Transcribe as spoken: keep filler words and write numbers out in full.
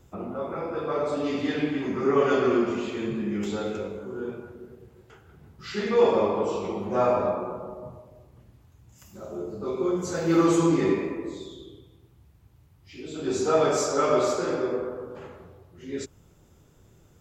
Naprawdę bardzo niewielkim gronem ludzi święty Józef, który przyjmował to, co Bóg dawał, nawet do końca nie rozumiejąc. Musimy sobie zdawać sprawę z tego, że jest